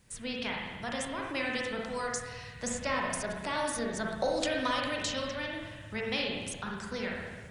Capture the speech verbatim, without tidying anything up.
this weekend. But as Mark Meredith reports, the status of thousands of older migrant children remains unclear.